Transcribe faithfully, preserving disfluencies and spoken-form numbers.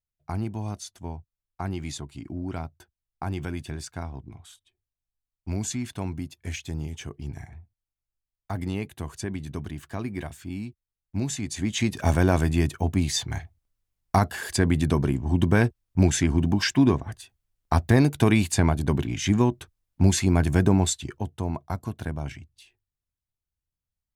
Ani bohatstvo, ani vysoký úrad, ani veliteľská hodnosť. Musí v tom byť ešte niečo iné. Ak niekto chce byť dobrý v kaligrafii, musí cvičiť a veľa vedieť o písme. Ak chce byť dobrý v hudbe, musí hudbu študovať. A ten, ktorý chce mať dobrý život, musí mať vedomosti o tom, ako treba žiť.